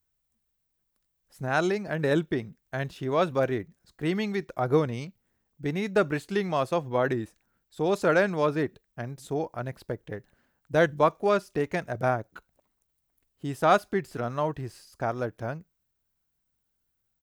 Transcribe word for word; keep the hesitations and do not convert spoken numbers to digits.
snarling and yelping, and she was buried, screaming with agony, beneath the bristling mass of bodies. So sudden was it, and so unexpected, that Buck was taken aback. He saw Spitz run out his scarlet tongue.